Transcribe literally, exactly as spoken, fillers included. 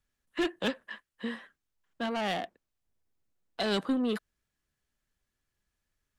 นั่นแหละเออเพิ่งมี